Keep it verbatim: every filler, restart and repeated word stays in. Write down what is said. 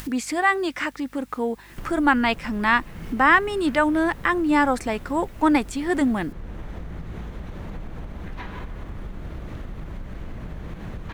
बिसोर आंनि खाख्रिफोरखौ फोरमान नायखांना बा मिनिटावनो आंनि आर'जलाइखौ गनायथि होदोंमोन।